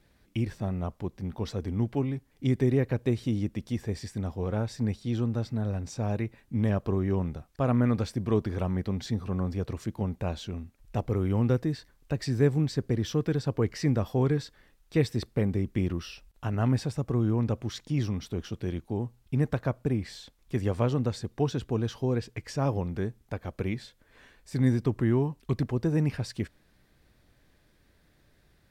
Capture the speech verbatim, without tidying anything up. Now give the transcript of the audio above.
Ήρθαν από την Κωνσταντινούπολη, η εταιρεία κατέχει ηγετική θέση στην αγορά, συνεχίζοντας να λανσάρει νέα προϊόντα, παραμένοντας στην πρώτη γραμμή των σύγχρονων διατροφικών τάσεων. Τα προϊόντα της ταξιδεύουν σε περισσότερες από εξήντα χώρες και στις πέντε ηπείρους. Ανάμεσα στα προϊόντα που σκίζουν στο εξωτερικό είναι τα Caprice και διαβάζοντας σε πόσες πολλές χώρες εξάγονται τα Caprice, συνειδητοποιώ ότι ποτέ δεν είχα σκεφτεί